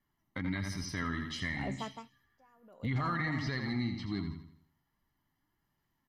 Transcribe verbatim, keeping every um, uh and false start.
a necessary change. You heard him say we need to